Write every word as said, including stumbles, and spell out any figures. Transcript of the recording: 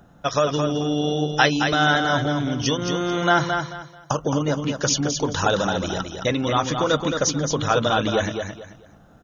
अयमानहुम जुन्नह, और उन्होंने अपनी कसमों को ढाल बना लिया, यानी मुनाफिकों ने अपनी कसमों को ढाल बना लिया है।